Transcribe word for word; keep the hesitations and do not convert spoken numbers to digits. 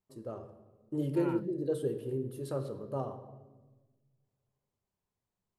几道，你根据嗯自己的水平，你去上什么道？